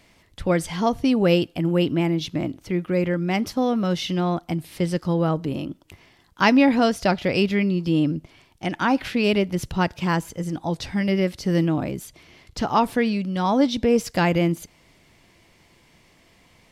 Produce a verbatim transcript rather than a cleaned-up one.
towards healthy weight and weight management through greater mental, emotional, and physical well-being. I'm your host, Doctor Adrienne Youdim, and I created this podcast as an alternative to the noise to offer you knowledge-based guidance